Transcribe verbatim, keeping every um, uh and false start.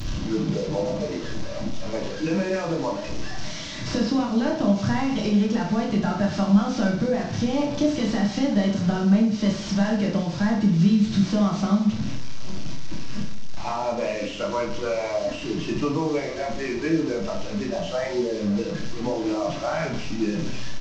Le meilleur de moi-même. Ce soir-là, ton frère, Éric Lapointe, est en performance un peu après. Qu'est-ce que ça fait d'être dans le même festival que ton frère et de vivre tout ça ensemble? Ah, ben, ça va être... Euh, c'est toujours un grand plaisir de partager la scène de, de mon grand frère. Puis, euh,